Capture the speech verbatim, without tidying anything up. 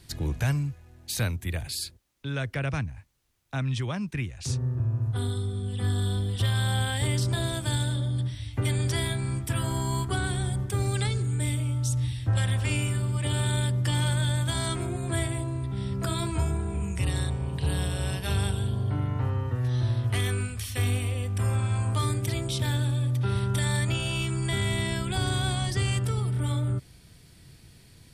Escoltant, sentiràs La Caravana, amb Joan Trias. Ara ja és Nadal i ens hem trobat un any més per viure cada moment com un gran regal. Hem fet un bon trinxat, tenim neules i torrons.